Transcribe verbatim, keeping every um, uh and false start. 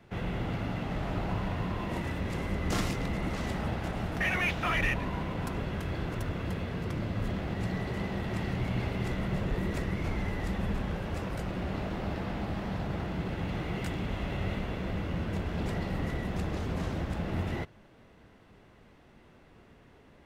Enemy sighted!